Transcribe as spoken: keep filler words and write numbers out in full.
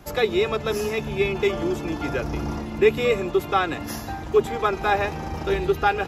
इसका ये मतलब नहीं है कि ये ईंटें यूज नहीं की जाती। देखिए, हिंदुस्तान है, कुछ भी बनता है तो हिंदुस्तान में